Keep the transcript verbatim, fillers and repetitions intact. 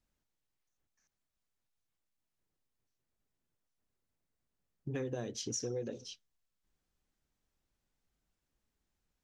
Verdade, isso é verdade.